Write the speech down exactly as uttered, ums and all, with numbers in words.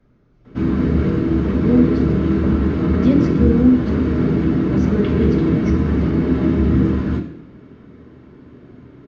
Детский мультик. Посмотреть хочу.